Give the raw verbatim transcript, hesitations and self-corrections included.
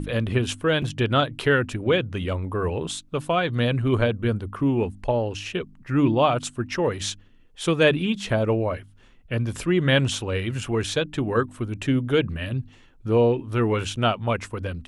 and his friends did not care to wed the young girls, the five men who had been the crew of Paul's ship drew lots for choice, so that each had a wife. And the three men slaves were set to work for the two good men, though there was not much for them